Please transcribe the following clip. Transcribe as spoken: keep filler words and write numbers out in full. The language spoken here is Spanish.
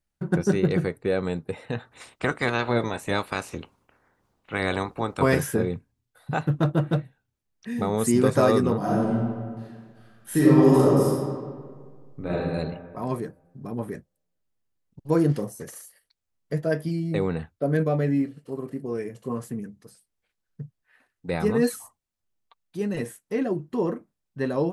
Pues sí, efectivamente. Creo que esa fue demasiado fácil. Regalé un punto, Puede pero está ser. bien. Vamos Sí, me dos a estaba dos, yendo ¿no? mal. Sí, vamos dos a dos. Dale, dale. Vamos bien, vamos bien. Voy entonces. Esta De aquí una. también va a medir otro tipo de conocimientos. ¿Quién Veamos. es, quién es el autor de la obra